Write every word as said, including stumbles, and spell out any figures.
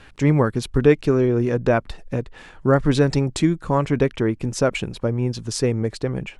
Dreamwork is particularly adept at representing two contradictory conceptions by means of the same mixed image.